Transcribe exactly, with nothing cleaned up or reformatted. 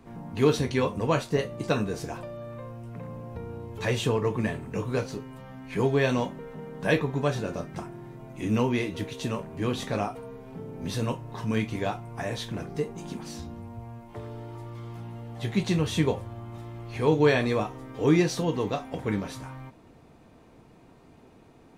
業績を伸ばしていたのですが、大正ろくねんろくがつ、兵庫屋の大黒柱だった井上寿吉の病死から店の雲行きが怪しくなっていきます。寿吉の死後、兵庫屋にはお家騒動が起こりました。